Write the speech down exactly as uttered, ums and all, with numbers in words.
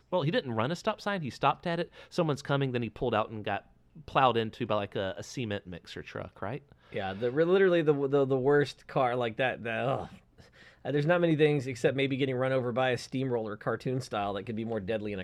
Well, he didn't run a stop sign. He stopped at it. Someone's coming. Then he pulled out and got plowed into by like a, a cement mixer truck, right? Yeah, the literally the the, the worst car like that. The, oh. uh, there's not many things except maybe getting run over by a steamroller cartoon style that could be more deadly in a